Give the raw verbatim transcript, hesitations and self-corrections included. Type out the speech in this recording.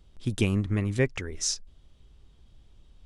He gained many victories.